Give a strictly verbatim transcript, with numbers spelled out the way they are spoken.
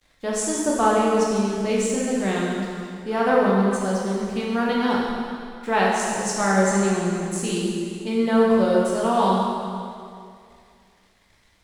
Just as the body was being placed in the ground, the other woman's husband came running up, dressed, as far as anyone could see, in no clothes at all.